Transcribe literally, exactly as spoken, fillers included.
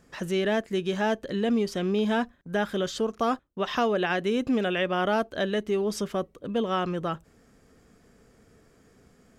تحذيرات لجهات لم يسميها داخل الشرطة، وحاول العديد من العبارات التي وصفت بالغامضة.